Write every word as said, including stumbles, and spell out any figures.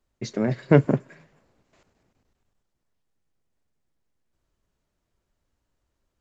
List में।